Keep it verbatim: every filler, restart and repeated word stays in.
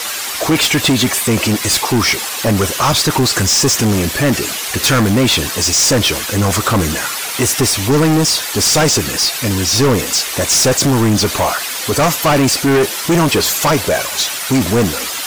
Quick strategic thinking is crucial, and with obstacles consistently impending, determination is essential in overcoming them. It's this willingness, decisiveness, and resilience that sets Marines apart. With our fighting spirit, we don't just fight battles, we win them.